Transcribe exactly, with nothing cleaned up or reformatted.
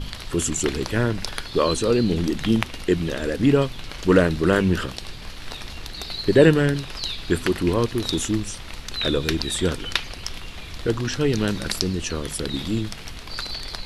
فصوص الحکم و آثار محی الدین ابن عربی را بلند بلند می‌خواند. پدر من به فتوحات و فصوص علاقه بسیار داشت و گوش‌های من از سن چهار سالگی